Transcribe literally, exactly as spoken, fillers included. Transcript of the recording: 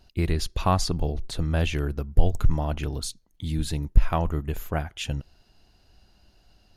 It is possible to measure the bulk modulus using powder diffraction.